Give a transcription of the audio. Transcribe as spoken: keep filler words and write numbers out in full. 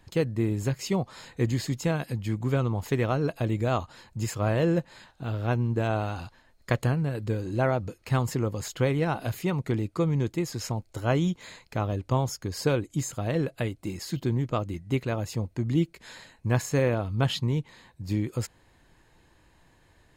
quête des actions et du soutien du gouvernement fédéral à l'égard d'Israël. Randa Katan de l'Arab Council of Australia affirme que les communautés se sentent trahies car elles pensent que seul Israël a été soutenu par des déclarations publiques. Nasser Machni du